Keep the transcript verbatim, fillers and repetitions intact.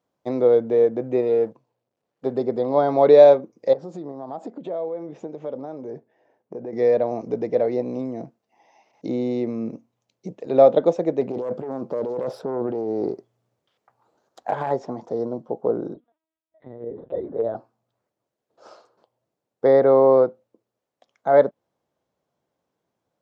desde, desde, desde que tengo memoria. Eso sí, mi mamá se escuchaba buen Vicente Fernández desde que era, un- desde que era bien niño. Y, mm, y t- la otra cosa que te quería preguntar era sobre... Ay, se me está yendo un poco el- eh, la idea. Pero, a ver,